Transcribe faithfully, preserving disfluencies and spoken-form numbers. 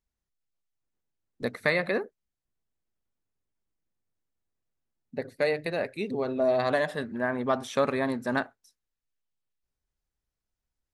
ده كفاية كده؟ ده كفاية كده أكيد، ولا هلاقي نفسي يعني بعد الشر يعني اتزنقت؟